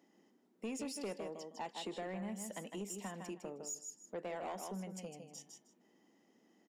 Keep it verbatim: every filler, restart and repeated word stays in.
These are stabled at Shoeburyness and East Ham depots, where they are also maintained.